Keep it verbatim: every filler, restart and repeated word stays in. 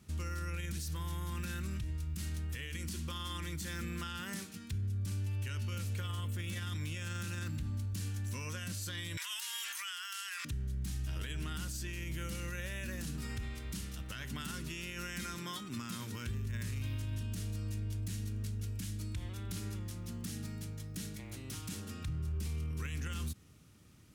early this morning, heading to Bonington mine. Cup of coffee, I'm yearning for that same old grind. I lit my cigarette and I pack my gear and I'm on my way. Raindrops